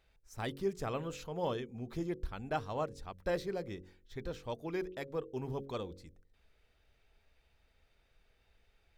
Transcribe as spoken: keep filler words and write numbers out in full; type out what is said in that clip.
Cycle চালানোর সময় মুখে যে ঠাণ্ডা হাওয়ার ঝাপটা এসে লাগে সেটা সকলের একবার অনুভব করা উচিত।